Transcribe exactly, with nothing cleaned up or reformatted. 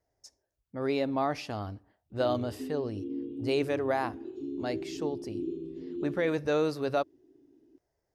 Maria Marchand, Velma Philly, David Rapp, Mike Schulte. We pray with those with up